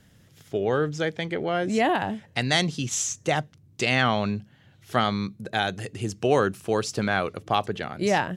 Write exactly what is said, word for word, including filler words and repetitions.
Forbes, I think it was. Yeah. And then he stepped down from uh, his board, forced him out of Papa John's. Yeah.